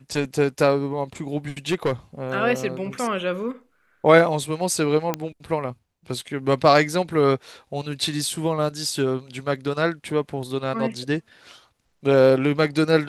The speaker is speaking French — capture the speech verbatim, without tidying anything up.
t'as, t'as- t'as un plus gros budget, quoi. Ah ouais, c'est le Euh, bon donc, plan, hein, j'avoue. ouais, en ce moment, c'est vraiment le bon plan là. Parce que, bah, par exemple, euh, on utilise souvent l'indice euh, du McDonald's, tu vois, pour se donner un ordre Ouais. d'idée. Euh, le McDonald's